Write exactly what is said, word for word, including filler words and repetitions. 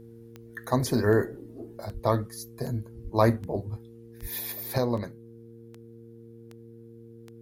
Consider a tungsten light bulb filament.